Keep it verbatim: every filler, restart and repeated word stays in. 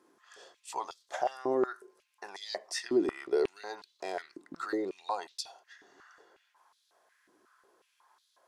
For the power and the activity, the red and green light.